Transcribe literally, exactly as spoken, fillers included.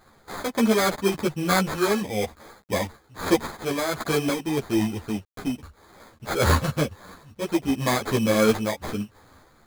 second to last week of Nandron, or, well, sixth to last one maybe, if we, if we keep, if we keep marching there as an option.